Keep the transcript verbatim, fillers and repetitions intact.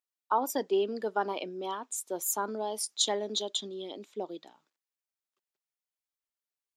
Außerdem gewann er im März das Sunrise Challenger Turnier in Florida.